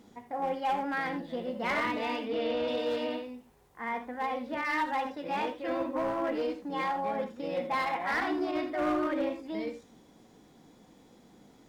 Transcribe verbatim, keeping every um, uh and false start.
Твоя чердяги, отвоялась речью бури, снялось и дар, а не дури свеч.